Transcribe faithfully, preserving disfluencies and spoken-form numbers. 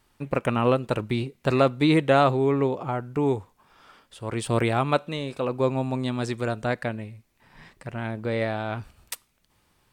perkenalan terlebih terlebih dahulu. Aduh, sorry sorry amat nih kalau gue ngomongnya masih berantakan nih, karena gue ya